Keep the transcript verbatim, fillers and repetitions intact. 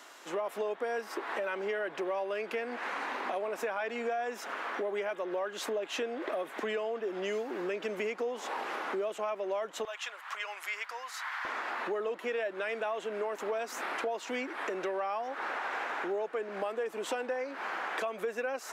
It's Ralph Lopez, and I'm here at Doral Lincoln. I want to say hi to you guys, where we have the largest selection of pre-owned and new Lincoln vehicles. We also have a large selection of pre-owned vehicles. We're located at nine thousand Northwest twelfth Street in Doral. We're open Monday through Sunday. Come visit us.